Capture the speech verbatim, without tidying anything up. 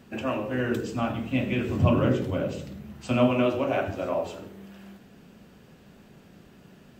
Internal affairs, it's not, you can't get it from public records request. So no one knows what happened to that officer.